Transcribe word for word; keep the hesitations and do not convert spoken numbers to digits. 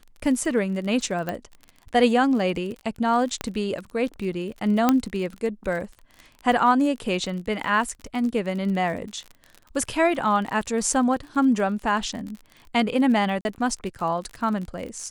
considering the nature of it, that a young lady, acknowledged to be of great beauty and known to be of good birth, had on the occasion been asked and given in marriage, was carried on after a somewhat humdrum fashion, and in a manner that must be called commonplace.